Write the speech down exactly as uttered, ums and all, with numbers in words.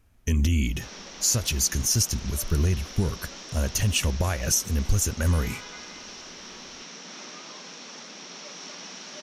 Indeed, such is consistent with related work on attentional bias and implicit memory.